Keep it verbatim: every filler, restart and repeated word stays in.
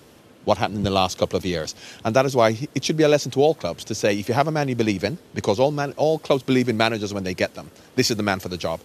what happened in the last couple of years. And that is why it should be a lesson to all clubs to say, if you have a man you believe in, because all man, all clubs believe in managers when they get them, this is the man for the job.